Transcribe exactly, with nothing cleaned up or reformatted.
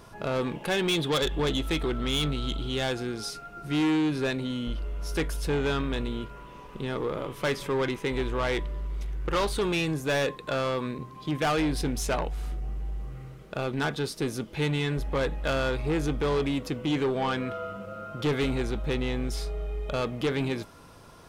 Um, kind of means what what you think it would mean. He, he has his views and he sticks to them, and he you know uh, fights for what he thinks is right. But it also means that um, he values himself, uh, not just his opinions, but uh, his ability to be the one giving his opinions, uh, giving his